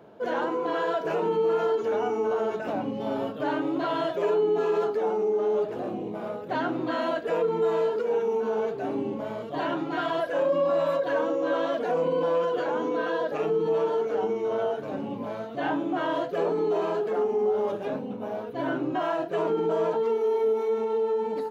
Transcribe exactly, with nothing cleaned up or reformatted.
Dhamma, Dhamma, Dhamma, Dhamma, Dhamma, Dhamma, Dhamma, Dhamma, Dhamma, Dhamma, Dhamma, Dhamma, Dhamma, Dhamma, Dhamma, Dhamma, Dhamma, Dhamma, Dhamma, Dhamma, Dhamma, Dhamma, Dhamma, Dhamma, Dhamma, Dhamma, Dhamma.